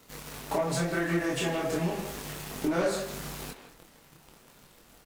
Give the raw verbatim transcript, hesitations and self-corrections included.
concentrated H N O three plus